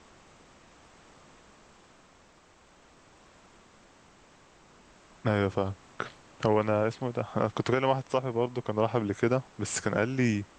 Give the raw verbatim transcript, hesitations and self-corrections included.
ايوه فاهم. هو انا اسمه إيه ده، انا كنت كلم واحد صاحبي برضه كان راح قبل كده، بس كان قال لي